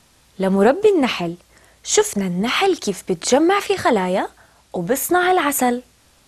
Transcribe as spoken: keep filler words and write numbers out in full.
لمربي النحل، شفنا النحل كيف بتجمع في خلايا وبصنع العسل.